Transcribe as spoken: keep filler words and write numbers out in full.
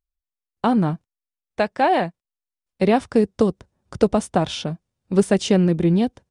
Она такая? Рявкает тот, кто постарше, высоченный брюнет,